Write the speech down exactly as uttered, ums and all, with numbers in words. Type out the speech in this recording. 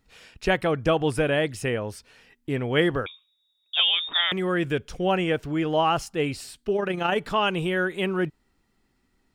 Check out Double Z Ag Sales in Weyburn. January the twentieth, we lost a sporting icon here in Regina.